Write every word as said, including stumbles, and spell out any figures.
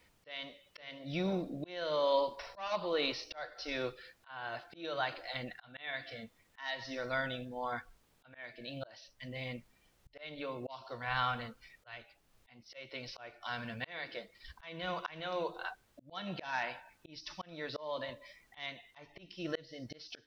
then then you will probably start to uh, feel like an American as you're learning more American English, and then then you'll walk around and like and say things like, I'm an American. I know I know uh, one guy, he's twenty years old, and and I think he lives in District